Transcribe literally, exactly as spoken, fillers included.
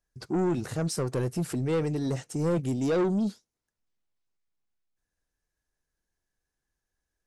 تقول خمسة وتلاتين في المية من الاحتياج اليومي